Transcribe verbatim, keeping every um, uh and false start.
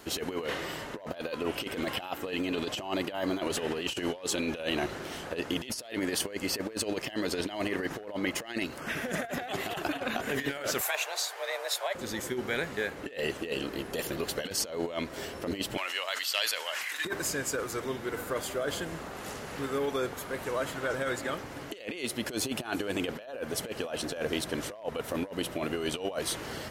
Yeah, we were Rob had that little kick in the calf leading into the China game, and that was all the issue was. And uh, you know, he did say to me this week, he said, "Where's all the cameras? There's no one here to report on me training." Have you noticed a freshness with him this week? Does he feel better? Yeah, yeah, yeah. He definitely looks better. So um, from his point of view, I hope he stays that way. Did you get the sense that was a little bit of frustration with all the speculation about how he's going? Yeah, it is, because he can't do anything about it. The speculation's out of his control. But from Robbie's point of view, he's always